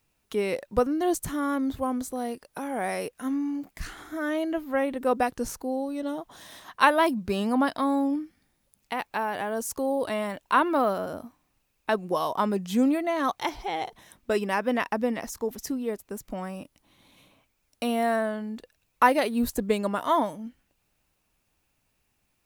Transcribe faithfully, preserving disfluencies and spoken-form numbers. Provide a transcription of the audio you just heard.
get, but then there's times where I'm just like, all right, I'm kind of ready to go back to school, you know? I like being on my own at, at, at a school, and I'm a, I, well, I'm a junior now, but, you know, I've been, at, I've been at school for two years at this point, and I got used to being on my own.